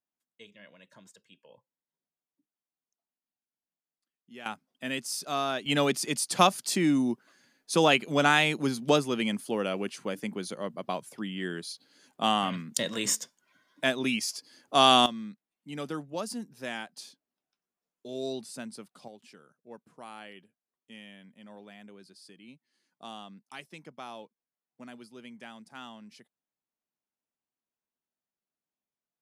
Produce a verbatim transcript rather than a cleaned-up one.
ignorant when it comes to people. Yeah, and it's uh, you know, it's it's tough to. So like when I was was living in Florida, which I think was about three years, um, at least, at least, um, you know, there wasn't that old sense of culture or pride in in Orlando as a city. Um, I think about when I was living downtown Chicago.